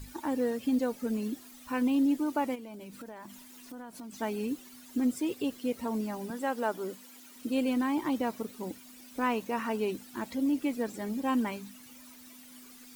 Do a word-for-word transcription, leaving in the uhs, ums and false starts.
आरो हिन्जावफोरनि फारनैनिबो बादायलायनायफोरा सरासनस्रायै मोनसे एखे थावनियावनो जाब्लाबो गेलेनाय आयदाफोरखौ फ्राय गाहायै आथोननि गेजेरजों राननाय